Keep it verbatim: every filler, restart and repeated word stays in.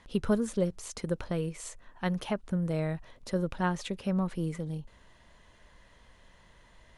He put his lips to the place and kept them there till the plaster came off easily.